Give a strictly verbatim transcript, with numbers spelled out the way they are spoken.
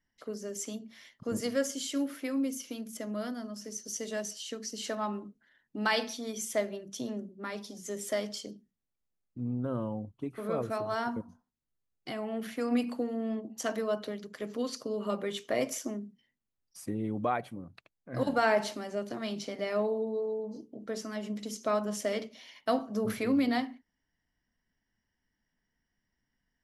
assim. Inclusive, eu assisti um filme esse fim de semana, não sei se você já assistiu, que se chama Mike dezessete, Mike dezessete. Não. O que que Ouviu fala sobre esse falar? filme? É um filme com, sabe o ator do Crepúsculo, Robert Pattinson? Sei, o Batman. O Batman, exatamente. Ele é o, o personagem principal da série, é um- do filme, Uhum. né?